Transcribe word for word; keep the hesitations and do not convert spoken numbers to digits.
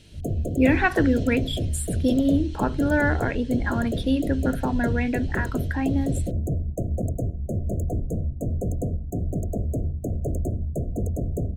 You don't have to be rich, skinny, popular, or even own a key to perform a random act of kindness.